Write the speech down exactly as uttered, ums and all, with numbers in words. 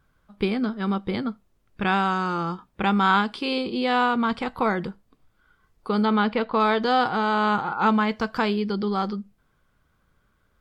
pena, é uma pena, pra, pra Maki e a Maki acorda. Quando a Maki acorda, a, a Mai tá caída do lado